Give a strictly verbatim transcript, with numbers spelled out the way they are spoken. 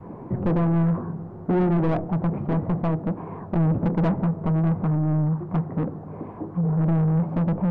助田のみんなで私を支えて応援してくださった皆さんの深くあのお礼を申し上げたい